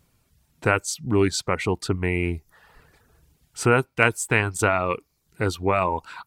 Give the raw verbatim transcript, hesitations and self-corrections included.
that's really special to me. So that, that stands out as well.